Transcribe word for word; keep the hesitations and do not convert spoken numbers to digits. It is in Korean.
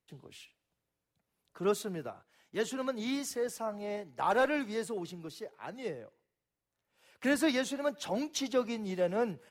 것이. 그렇습니다. 예수님은 이 세상의 나라를 위해서 오신 것이 아니에요. 그래서 예수님은 정치적인 일에는